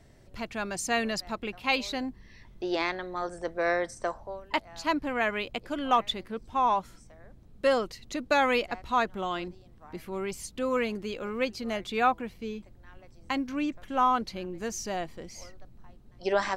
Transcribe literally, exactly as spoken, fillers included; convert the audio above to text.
Petroamazonas publication, the animals, the birds, the whole... a temporary ecological path built to bury a pipeline before restoring the original geography and replanting the surface. You don't have